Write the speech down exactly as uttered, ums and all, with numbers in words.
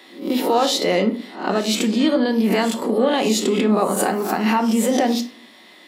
nicht vorstellen. Aber die Studierenden, die während Corona ihr Studium bei uns angefangen haben, die sind dann